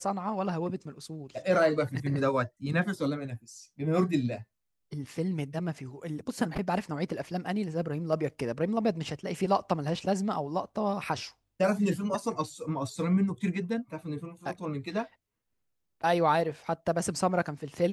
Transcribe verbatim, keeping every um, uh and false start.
صنعة ولا هوبت من الأصول. ايه رايك بقى في الفيلم دوت؟ ينافس ولا ما ينافس بما يرضي الله؟ الفيلم ده ما فيه ال- بص انا بحب اعرف نوعيه الافلام انهي اللي زي ابراهيم الابيض كده. ابراهيم الابيض مش هتلاقي فيه لقطه ملهاش لازمه او لقطه حشو. تعرف ان الفيلم اصلا أص- مقصرين منه كتير جدا؟ تعرف ان الفيلم المفروض أ- اطول من كده؟ ايوه عارف، حتى باسم سمرة كان في الفيلم